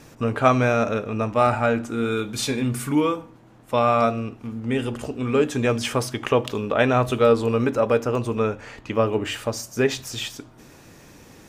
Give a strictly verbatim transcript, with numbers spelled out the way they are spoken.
Und dann kam er, äh, und dann war halt ein äh, bisschen im Flur, waren mehrere betrunkene Leute und die haben sich fast gekloppt. Und einer hat sogar so eine Mitarbeiterin, so eine, die war glaube ich fast sechzig,